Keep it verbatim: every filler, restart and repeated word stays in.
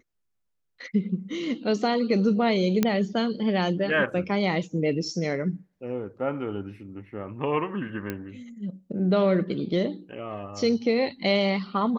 Özellikle Dubai'ye gidersen herhalde Yersin. mutlaka yersin diye düşünüyorum. Evet, ben de öyle düşündüm şu an. Doğru bilgi miymiş? Doğru bilgi. Ya. Çünkü e, ham